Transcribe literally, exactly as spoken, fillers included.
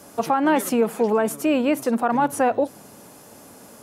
Афанасьев, у властей есть информация о